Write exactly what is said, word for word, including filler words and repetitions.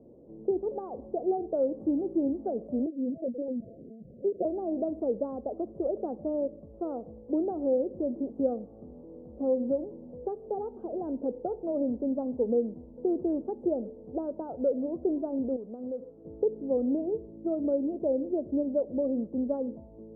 Khi thất bại sẽ lên tới chín mươi chín phẩy chín mươi chín phần trăm. Thực tế này đang xảy ra tại các chuỗi cà phê, phở, bún bò Huế trên thị trường. Theo ông Dũng, các startup hãy làm thật tốt mô hình kinh doanh của mình, từ từ phát triển, đào tạo đội ngũ kinh doanh đủ năng lực, tích vốn lũy, rồi mới nghĩ đến việc nhân rộng mô hình kinh doanh.